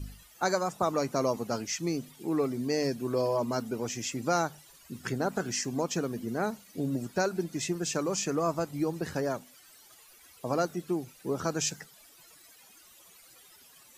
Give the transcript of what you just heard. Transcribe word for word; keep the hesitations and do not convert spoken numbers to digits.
אגב, אף פעם לא הייתה לו עבודה רשמית, הוא לא לימד, הוא לא עמד בראש ישיבה. מבחינת הרשומות של המדינה, הוא מובטל בן תשעים ושלוש שלא עבד יום בחייו. אבל אל תטעו, הוא אחד השק...